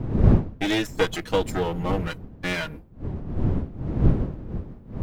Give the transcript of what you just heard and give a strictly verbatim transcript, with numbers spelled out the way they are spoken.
It is such a cultural moment, man.